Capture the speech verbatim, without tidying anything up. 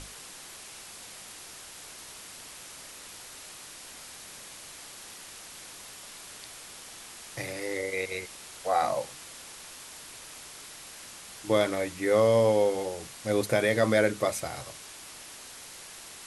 Eh, wow. Bueno, yo me gustaría cambiar el pasado.